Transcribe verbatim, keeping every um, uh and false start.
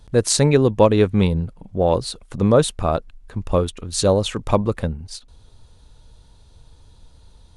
That singular body of men was, for the most part, composed of zealous Republicans.